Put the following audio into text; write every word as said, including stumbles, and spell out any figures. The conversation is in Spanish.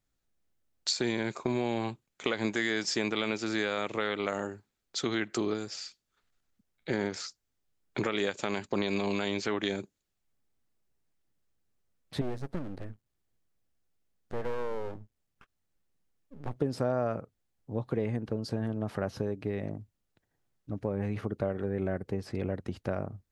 Sí, es como que la gente que siente la necesidad de revelar sus virtudes es, en realidad están exponiendo una inseguridad. Sí, exactamente. Pero vos pensás, vos crees entonces en la frase de que no podés disfrutar del arte si el artista